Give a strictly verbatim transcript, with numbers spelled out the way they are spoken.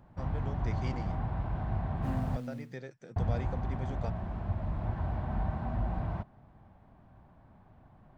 हमने लोग देखे ही नहीं है। पता नहीं तेरे तुम्हारी कंपनी में जो काम